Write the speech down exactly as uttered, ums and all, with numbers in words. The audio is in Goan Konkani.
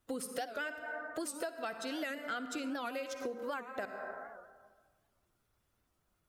पुस्तकांत पुस्तक वाचिल्ल्यान आमची नॉलेज खूब वाडटा.